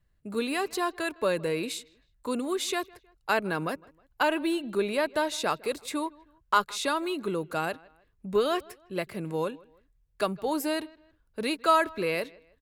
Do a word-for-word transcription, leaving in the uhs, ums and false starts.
غُلیا چاکر پٲدٲیش کُنوُہ شیتھ ارنمتھ عربی غُلیا شاکر چھُ اَکھ شامی گلوکار، بٲتھ لیکھن وول، کمپوزر، ریکارڈ پلیئر۔